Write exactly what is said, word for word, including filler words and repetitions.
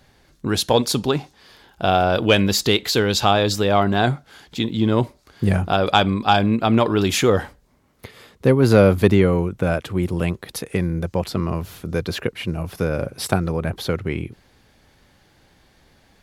responsibly uh, when the stakes are as high as they are now? Do you, you know? Yeah. Uh, I'm I'm I'm not really sure. There was a video that we linked in the bottom of the description of the standalone episode we